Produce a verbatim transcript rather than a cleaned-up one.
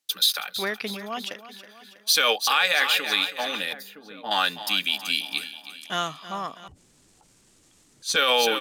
Christmas time. Where can you watch it? So I actually own it on D V D. Uh-huh. So